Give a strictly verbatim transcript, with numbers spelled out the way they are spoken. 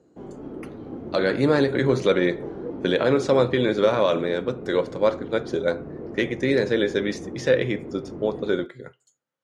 Aga imelikul juhusläbi tuli ainult samal filmis päeval meie võtte kohta parklasile keegi teine sellise vist ise ehitatud mootorsõidukiga.